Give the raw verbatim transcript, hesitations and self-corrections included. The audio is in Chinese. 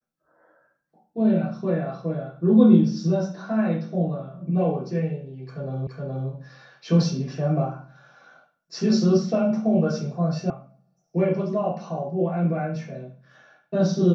会啊，会啊，会啊。如果你实在是太痛了，那我建议你可能休息一天吧。其实酸痛的情况下，我也不知道跑步安不安全，